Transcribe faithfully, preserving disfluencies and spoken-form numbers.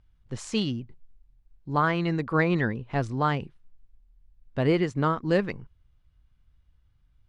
The seed, lying in the granary, has life, but it is not living.